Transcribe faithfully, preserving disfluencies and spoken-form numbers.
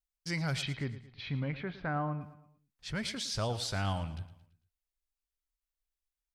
Amazing how she could, she makes her sound, she makes herself sound